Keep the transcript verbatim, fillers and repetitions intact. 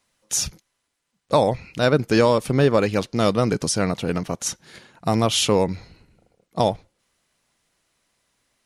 ja, jag vet inte, jag, för mig var det helt nödvändigt att se den här traden för att annars så, ja.